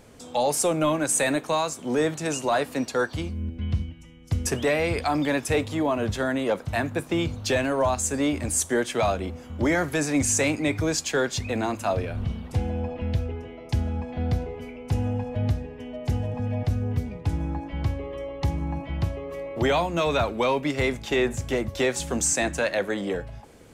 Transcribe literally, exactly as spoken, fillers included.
also known as Santa Claus, lived his life in Turkey? Today, I'm going to take you on a journey of empathy, generosity, and spirituality. We are visiting Saint Nicholas Church in Antalya. We all know that well-behaved kids get gifts from Santa every year.